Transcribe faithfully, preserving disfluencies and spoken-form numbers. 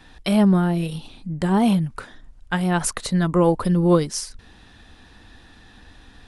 Am I dying? I asked in a broken voice.